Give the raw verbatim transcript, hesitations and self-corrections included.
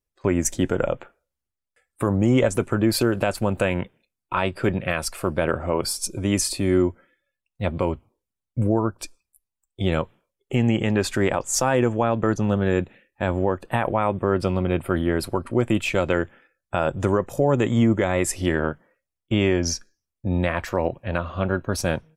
Please keep it up. For me as the producer, that's one thing I couldn't ask for better hosts. These two have both worked, you know, in the industry outside of Wild Birds Unlimited, have worked at Wild Birds Unlimited for years, worked with each other. Uh, the rapport that you guys hear is natural and one hundred percent